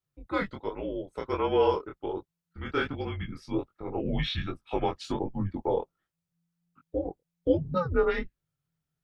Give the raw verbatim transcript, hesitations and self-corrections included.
深海とかの魚は、やっぱ、冷たいところの海で育てたら美味しいじゃん。ハマチとかブリとか。お、こんなんじゃない